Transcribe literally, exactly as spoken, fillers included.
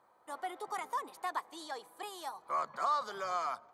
Pero tu corazón está vacío y frío. ¡Atadla!